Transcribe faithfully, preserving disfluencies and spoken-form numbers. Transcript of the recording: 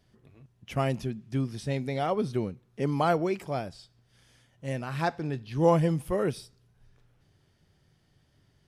mm-hmm. trying to do the same thing I was doing in my weight class. And I happened to draw him first.